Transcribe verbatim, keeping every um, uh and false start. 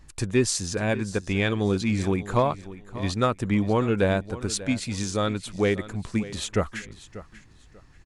To this is added that the animal is easily caught. It is not to be wondered at that the species is on its way to complete destruction.